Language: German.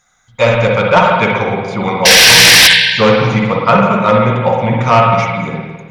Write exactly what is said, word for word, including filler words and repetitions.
Erst der Verdacht der Korruption aufkommt, sollten Sie von Anfang an mit offenen Karten spielen.